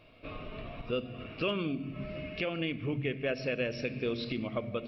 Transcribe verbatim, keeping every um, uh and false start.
तो तुम क्यों नहीं भूखे प्यासे रह सकते उसकी मोहब्बत